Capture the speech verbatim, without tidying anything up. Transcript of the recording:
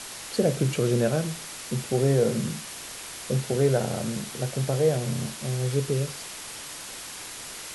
Tu sais, la culture générale, on pourrait, euh, on pourrait la, la comparer à un, à un G P S.